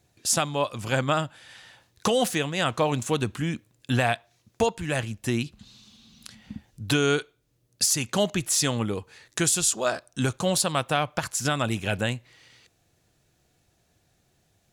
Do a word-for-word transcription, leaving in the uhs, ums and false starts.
ça m'a vraiment confirmé encore une fois de plus la popularité de ces compétitions-là, que ce soit le consommateur partisan dans les gradins,